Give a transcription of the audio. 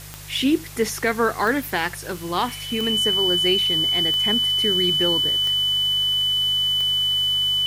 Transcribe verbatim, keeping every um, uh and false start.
Sheep discover artifacts of lost human civilization and attempt to rebuild it.